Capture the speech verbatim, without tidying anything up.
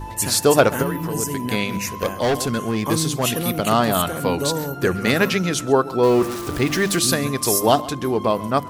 He still had a very prolific game, but ultimately, this is one to keep an eye on, folks. They're managing his workload. The Patriots are saying it's a lot to do about nothing.